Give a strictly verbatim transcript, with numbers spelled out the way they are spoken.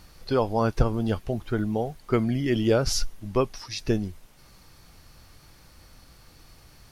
D'autres vont intervenir ponctuellement, comme Lee Elias ou Bob Fujitani.